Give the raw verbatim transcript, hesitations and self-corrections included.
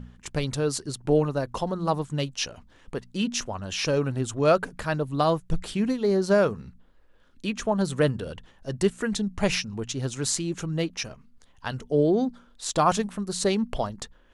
Each painters is born of their common love of nature, but each one has shown in his work a kind of love peculiarly his own. Each one has rendered a different impression which he has received from nature, and all, starting from the same point,